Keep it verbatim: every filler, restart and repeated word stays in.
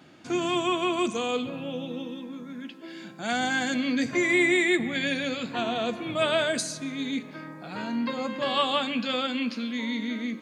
to the Lord, and he will have mercy and abundantly